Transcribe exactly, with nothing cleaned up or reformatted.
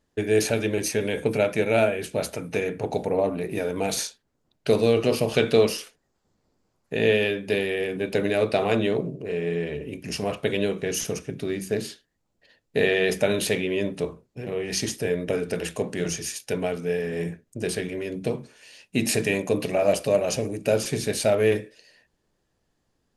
de esas dimensiones contra la Tierra es bastante poco probable y además todos los objetos eh, de determinado tamaño, eh, incluso más pequeños que esos que tú dices, eh, están en seguimiento. Eh, Hoy existen radiotelescopios y sistemas de, de seguimiento y se tienen controladas todas las órbitas y se sabe